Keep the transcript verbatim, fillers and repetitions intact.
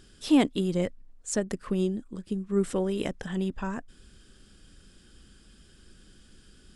"Can't eat it," said the queen, looking ruefully at the honey pot.